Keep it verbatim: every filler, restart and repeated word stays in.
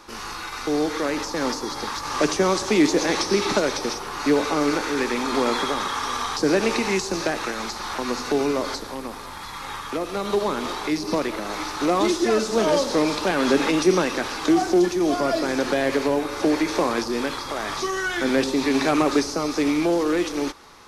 Four great sound systems. A chance for you to actually purchase your own living work of art. So let me give you some backgrounds on the four lots on offer. Lot number one is Bodyguard. Last year's winners from Clarendon in Jamaica, who fooled you all by playing a bag of old forty-fives in a clash. Unless you can come up with something more original.